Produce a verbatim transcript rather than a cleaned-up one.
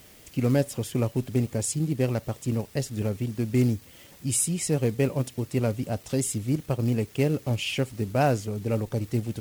kilomètres sur la route Beni-Kassindi vers la partie nord-est de la ville de Beni. Ici, ces rebelles ont ôté la vie à treize civils, parmi lesquels un chef de base de la localité